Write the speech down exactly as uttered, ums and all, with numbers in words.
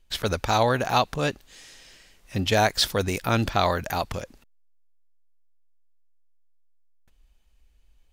for the powered output and jacks for the unpowered output.